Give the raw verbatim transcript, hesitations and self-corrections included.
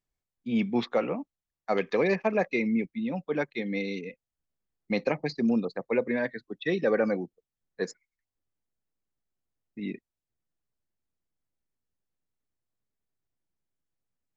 y búscalo. A ver, te voy a dejar la que en mi opinión fue la que me, me trajo a este mundo, o sea, fue la primera que escuché y la verdad me gustó. Esa, sí,